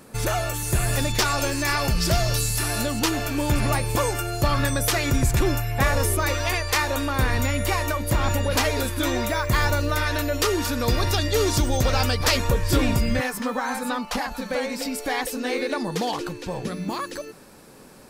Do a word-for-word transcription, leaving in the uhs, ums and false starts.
And they calling out juice. And the roof move like poof on the Mercedes coupe. Out of sight and out of mind. Ain't got no time for what haters do. Y'all out of line and illusional. It's unusual what I make paper do. She's mesmerizing, I'm captivated. She's fascinated, I'm remarkable. Remarkable?